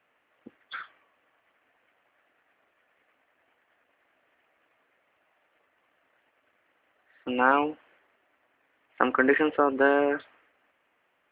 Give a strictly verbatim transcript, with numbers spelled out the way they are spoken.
Now some conditions are there.